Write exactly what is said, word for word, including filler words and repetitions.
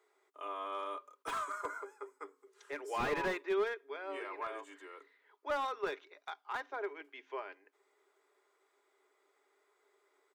Uh, and why so, did I do it? Well, yeah, you why know, did you do it? Well, look, I, I thought it would be fun.